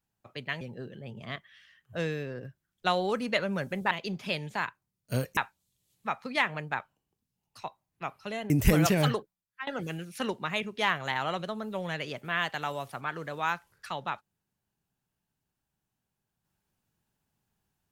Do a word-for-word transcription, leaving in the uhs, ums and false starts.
ไปนั่งอย่างอื่นอะไรเงี้ยเออแล้วดีเบตมันเหมือนเป็นแบบ intense อ่ะเออแบบแบบทุกอย่างมันแบบแบบเขาเรียก intense สรุปให้เหมือนมันสรุปมาให้ทุกอย่างแล้วแล้วเราไม่ต้องมันลงรายละเอียดมากแต่เราสามารถรู้ได้ว่าเขาแบบ